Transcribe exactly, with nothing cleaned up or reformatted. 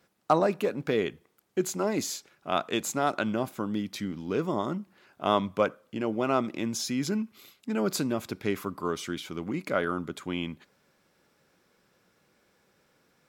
I like getting paid. It's nice. Uh, it's not enough for me to live on. Um, but, you know, when I'm in season, you know, it's enough to pay for groceries for the week. I earn between